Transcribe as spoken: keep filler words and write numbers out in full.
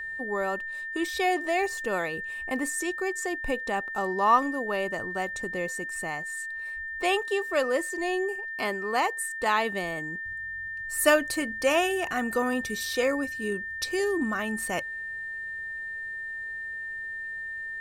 world who shared their story and the secrets they picked up along the way that led to their success. Thank you for listening, and let's dive in. So today I'm going to share with you two mindset